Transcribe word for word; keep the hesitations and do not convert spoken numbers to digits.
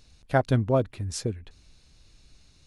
Captain Blood considered.